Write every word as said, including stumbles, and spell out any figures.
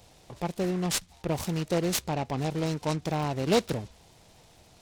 por parte de unos progenitores para ponerlo en contra del otro.